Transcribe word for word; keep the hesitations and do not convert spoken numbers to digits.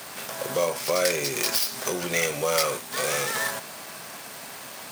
about fire is over there in Wild. Uh,